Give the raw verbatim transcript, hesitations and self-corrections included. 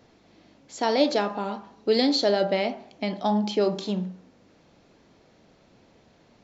Salleh Japar William Shellabear and Ong Tjoe Kim